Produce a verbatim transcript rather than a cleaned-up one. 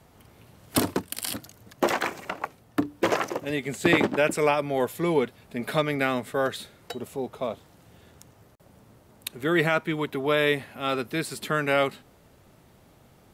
And you can see that's a lot more fluid than coming down first with a full cut. Very happy with the way uh, that this has turned out.